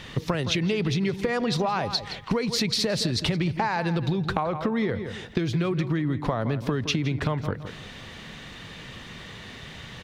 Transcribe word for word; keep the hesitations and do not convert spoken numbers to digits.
Your friends, your neighbors, and your family's lives. Great successes can be had in the blue-collar career. There's no degree requirement for achieving comfort.